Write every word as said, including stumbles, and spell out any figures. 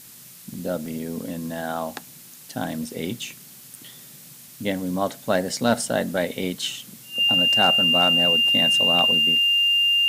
W and now times H. Again, we multiply this left side by H on the top and bottom. That would cancel out. We'd be